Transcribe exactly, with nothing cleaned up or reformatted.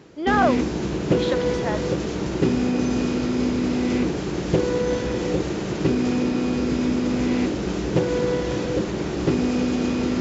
No! He shook his head.